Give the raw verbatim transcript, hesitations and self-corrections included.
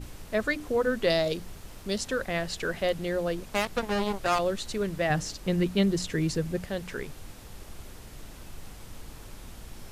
Every quarter day, Mister Astor had nearly half a million dollars to invest in the industries of the country.